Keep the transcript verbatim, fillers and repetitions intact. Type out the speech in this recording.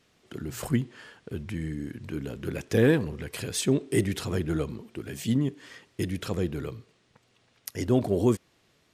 le fruit du, de, la, de la terre, de la création, et du travail de l'homme, de la vigne et du travail de l'homme. Et donc on revient